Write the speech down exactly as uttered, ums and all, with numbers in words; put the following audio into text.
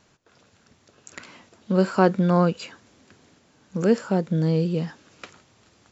выходной выходные